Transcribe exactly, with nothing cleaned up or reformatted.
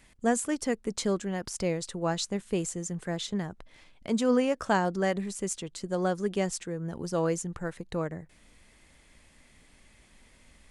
Leslie took the children upstairs to wash their faces and freshen up, and Julia Cloud led her sister to the lovely guest room that was always in perfect order.